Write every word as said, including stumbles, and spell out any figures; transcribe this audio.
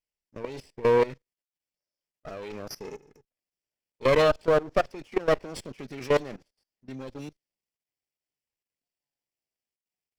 Oui, ouais, ouais. Ah oui, non, c'est. Et alors, toi, où partais-tu en vacances quand tu étais jeune? Dis-moi donc.